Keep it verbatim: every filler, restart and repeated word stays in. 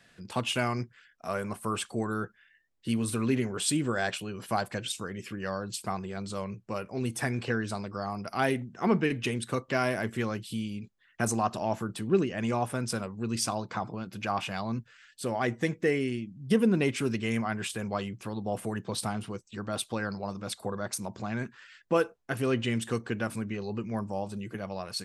touchdown uh, in the first quarter. He was their leading receiver, actually, with five catches for eighty-three yards, found the end zone, but only ten carries on the ground. I, I'm a big James Cook guy. I feel like he has a lot to offer to really any offense and a really solid complement to Josh Allen. So I think they, given the nature of the game, I understand why you throw the ball forty plus times with your best player and one of the best quarterbacks on the planet. But I feel like James Cook could definitely be a little bit more involved and you could have a lot of success.